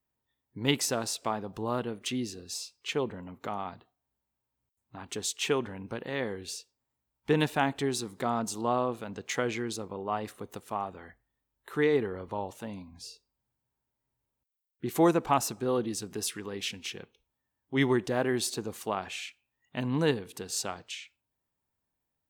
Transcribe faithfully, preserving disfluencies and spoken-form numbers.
makes us, by the blood of Jesus, children of God. Not just children, but heirs, benefactors of God's love and the treasures of a life with the Father, Creator of all things. Before the possibilities of this relationship, we were debtors to the flesh and lived as such.